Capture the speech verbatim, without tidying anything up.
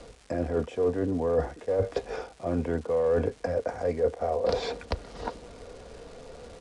and her children were kept under guard at Haga Palace.